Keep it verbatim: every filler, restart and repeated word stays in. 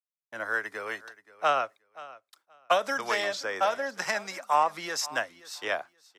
in a hurry to go eat. Uh, uh, other the than other than the obvious names. Yeah.